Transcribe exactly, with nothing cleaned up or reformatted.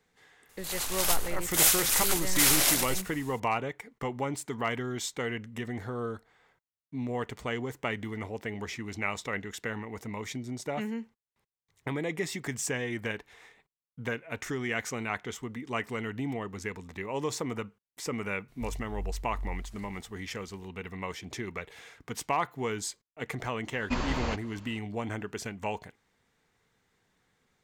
It was just robot lady. For the first couple season. of seasons, she was pretty robotic, but once the writers started giving her more to play with by doing the whole thing where she was now starting to experiment with emotions and stuff. Mm-hmm. I mean, I guess you could say that that a truly excellent actress would be like Leonard Nimoy was able to do. Although some of the some of the most memorable Spock moments are the moments where he shows a little bit of emotion too. But but Spock was a compelling character even when he was being one hundred percent Vulcan.